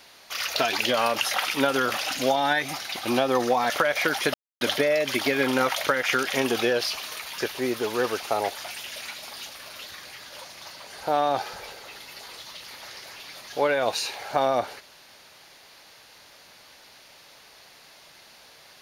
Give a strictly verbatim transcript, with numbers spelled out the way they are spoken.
type jobs. Another Y, another Y pressure to the bed to get enough pressure into this to feed the river tunnel. Uh, what else? Uh,